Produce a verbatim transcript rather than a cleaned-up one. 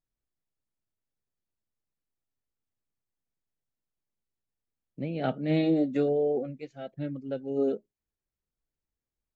नहीं, आपने जो उनके साथ में मतलब